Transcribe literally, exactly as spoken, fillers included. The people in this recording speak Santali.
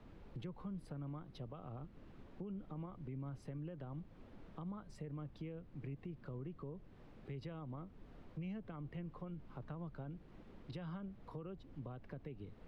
ᱡᱚᱠᱷᱚᱱ ᱥᱟᱱᱟᱢᱟᱜ ᱪᱟᱵᱟᱜᱼᱟ, ᱩᱱ ᱟᱢᱟᱜ ᱵᱤᱢᱟ ᱥᱮᱢᱞᱮᱫᱟᱢ ᱟᱢᱟᱜ ᱥᱮᱨᱢᱟᱠᱤᱭᱟᱹ ᱵᱨᱤᱛᱛᱤ ᱠᱟᱹᱣᱰᱤ ᱠᱚ ᱵᱷᱮᱡᱟ ᱟᱢᱟ, ᱱᱤᱦᱟᱹᱛ ᱟᱢ ᱴᱷᱮᱱ ᱠᱷᱚᱱ ᱦᱟᱛᱟᱣ ᱟᱠᱟᱱ ᱡᱟᱦᱟᱱ ᱠᱷᱚᱨᱚᱪ ᱵᱟᱫ ᱠᱟᱛᱮ ᱜᱮ ᱾